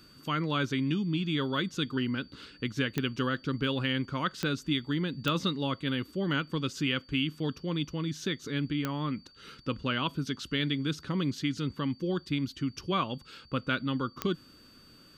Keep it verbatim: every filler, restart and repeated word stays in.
finalize a new media rights agreement. Executive Director Bill Hancock says the agreement doesn't lock in a format for the C F P for twenty twenty-six and beyond. The playoff is expanding this coming season from four teams to twelve, but that number could